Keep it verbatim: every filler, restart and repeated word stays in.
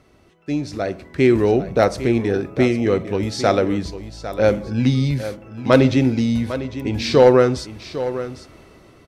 Things like payroll, like that's payroll, paying, the, paying that's your employees' salaries, employee salaries um, leave, um, leave, managing leave, managing insurance, insurance.